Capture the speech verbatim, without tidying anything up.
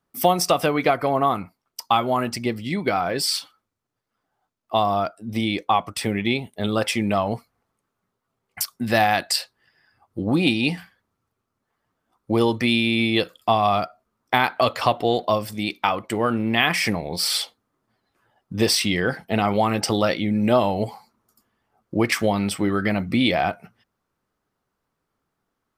fun stuff that we got going on. I wanted to give you guys uh, the opportunity and let you know that we will be uh, at a couple of the outdoor nationals this year, and I wanted to let you know which ones we were going to be at.